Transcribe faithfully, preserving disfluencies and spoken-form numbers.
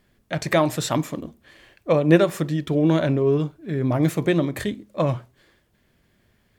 er til gavn for samfundet. Og netop fordi droner er noget, øh, mange forbinder med krig, og